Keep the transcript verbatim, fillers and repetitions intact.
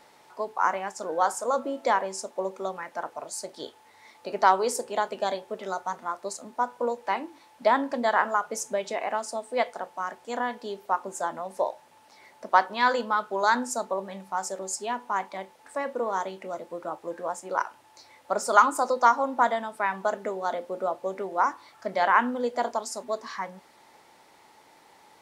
mencakup area seluas lebih dari sepuluh kilometer persegi. Diketahui sekira tiga ribu delapan ratus empat puluh tank dan kendaraan lapis baja era Soviet terparkir di Vakzhanovo. Tepatnya lima bulan sebelum invasi Rusia pada Februari dua ribu dua puluh dua silam. Berselang satu tahun pada November dua ribu dua puluh dua, kendaraan militer tersebut hanya